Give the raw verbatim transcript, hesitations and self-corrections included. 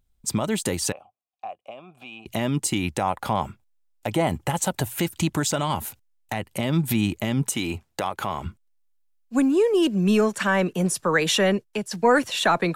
It's Mother's Day sale at M V M T dot com. Again, that's up to fifty percent off at M V M T dot com. When you need mealtime inspiration, it's worth shopping